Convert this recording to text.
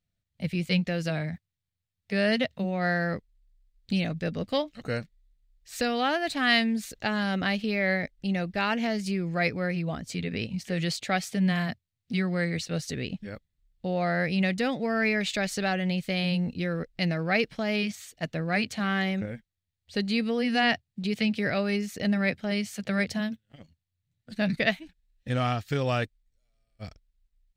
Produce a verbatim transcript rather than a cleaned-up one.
if you think those are good or, you know, biblical. Okay. So a lot of the times um, I hear, you know, God has you right where he wants you to be. So just trust in that you're where you're supposed to be. Yep. Or, you know, don't worry or stress about anything. You're in the right place at the right time. Okay. So do you believe that? Do you think you're always in the right place at the right time? Oh. Okay. You know, I feel like uh,